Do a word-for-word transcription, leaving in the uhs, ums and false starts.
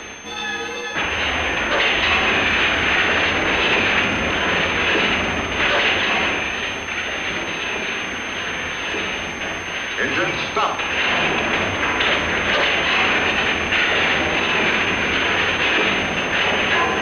Engine, stop.